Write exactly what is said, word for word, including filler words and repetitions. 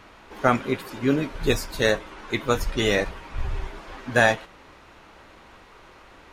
From its unique gesture it was clear that